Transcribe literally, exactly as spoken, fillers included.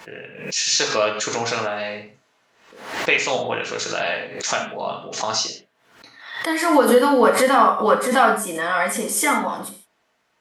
呃适合初中生来背诵或者说是来揣摩某方写。但是我觉得我知道我知道济南，而且向往